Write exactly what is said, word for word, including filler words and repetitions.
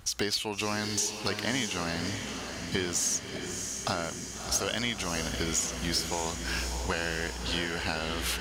spatial joins, like any join, is um, so any join is useful where you have